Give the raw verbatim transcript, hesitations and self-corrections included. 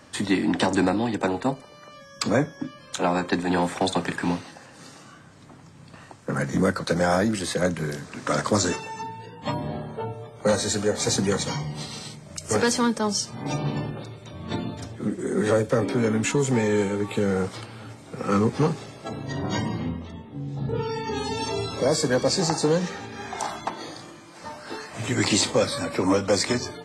Tu as une carte de maman il y a pas longtemps? Ouais. Alors elle va peut-être venir en France dans quelques mois. Bah, dis-moi, quand ta mère arrive, j'essaierai de ne pas la croiser. Voilà, ça c'est bien, ça c'est bien ça. C'est ouais. Passion intense. J'aurais pas un peu la même chose, mais avec euh, un autre nom. Ouais, c'est bien passé cette semaine? Tu veux qu'il se passe un tournoi de basket?